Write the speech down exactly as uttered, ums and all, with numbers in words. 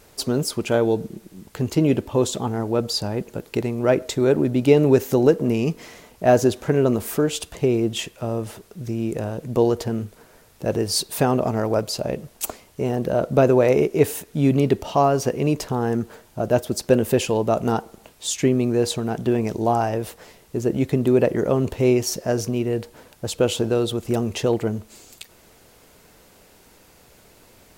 which I will continue to post on our website, but getting right to it, we begin with the litany as is printed on the first page of the uh, bulletin that is found on our website. And uh, by the way, if you need to pause at any time, uh, that's what's beneficial about not streaming this or not doing it live, is that you can do it at your own pace as needed, especially those with young children.